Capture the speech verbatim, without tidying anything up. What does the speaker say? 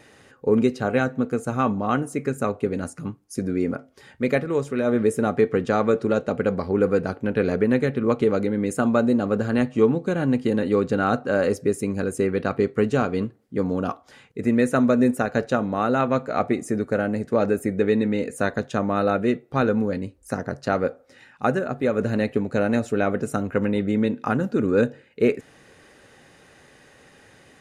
ඔවුන්ගේ චර්යාත්මක සහ මානසික සෞඛ්‍ය වෙනස්කම් සිදුවීම. මේ ගැටලුව ඕස්ට්‍රේලියාවේ වෙසෙන අපේ ප්‍රජාව තුලත් අපිට බහුලව දක්නට ලැබෙන ගැටලුවක්. ඒ වගේම මේ සම්බන්ධයෙන් අවධානයක් යොමු කරන්න කියන යෝජනාත් එස් බී එස් සිංහල සේවයට අපේ ප්‍රජාවෙන් යොමු වුණා. ඉතින් මේ සම්බන්ධයෙන් සාකච්ඡා මාලාවක් අපි සිදු කරන්න හිතුවා. අද සිද්ධ වෙන්නේ මේ සාකච්ඡා මාලාවේ පළමුවැනි සාකච්ඡාව. අද අපි අවධානයක් යොමු කරන්නේ ඕස්ට්‍රේලියාවට සංක්‍රමණය වීමෙන් අනතුරුව ඒ